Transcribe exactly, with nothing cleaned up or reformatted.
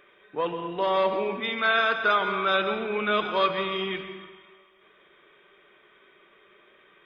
والله بما تعملون خبير.